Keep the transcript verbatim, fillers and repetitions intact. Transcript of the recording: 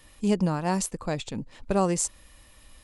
He had not asked the question, but all this